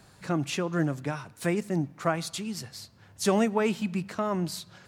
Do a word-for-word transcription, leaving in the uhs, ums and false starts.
become children of God. Faith in Christ Jesus. It's the only way he becomes